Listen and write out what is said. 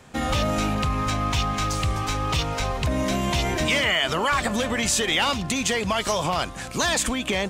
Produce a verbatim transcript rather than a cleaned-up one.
Yeah, the Rock of Liberty City. I'm D J Michael Hunt. Last weekend,